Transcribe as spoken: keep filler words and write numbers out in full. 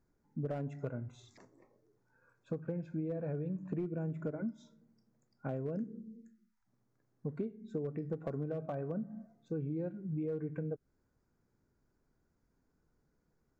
branch currents. So friends, we are having three branch currents, I one. Okay, so what is the formula of I one? So here we have written the